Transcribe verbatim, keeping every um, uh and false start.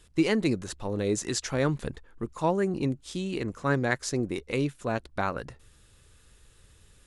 The ending of this Polonaise is triumphant, recalling in key and climaxing the A-flat ballad.